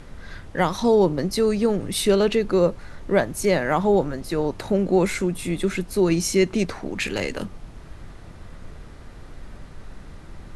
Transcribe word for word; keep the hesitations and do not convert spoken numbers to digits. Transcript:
然后我们就用学了这个软件，然后我们就通过数据就是做一些地图之类的。